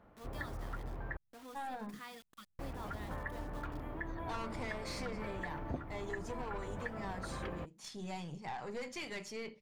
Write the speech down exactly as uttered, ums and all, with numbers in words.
然后掉下来的，然后掀开的话，味道当然是最好的。OK， 是这样。呃，有机会我一定要去体验一下。我觉得这个其实